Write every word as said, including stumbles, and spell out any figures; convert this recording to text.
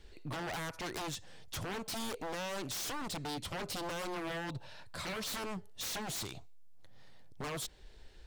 go after is twenty-nine, soon to be twenty-nine-year-old Carson Soucy. Now,